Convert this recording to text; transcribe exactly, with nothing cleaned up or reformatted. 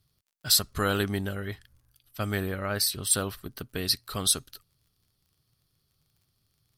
As a preliminary, familiarize yourself with the basic concept.